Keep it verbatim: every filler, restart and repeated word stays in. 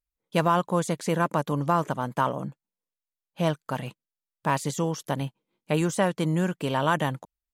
ja valkoiseksi rapatun valtavan talon. Helkkari pääsi suustani ja jysäytin nyrkillä ladan